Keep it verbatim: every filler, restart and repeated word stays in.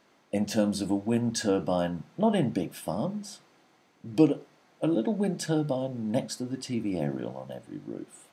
in terms of a wind turbine, not in big farms, but a little wind turbine next to the T V aerial on every roof.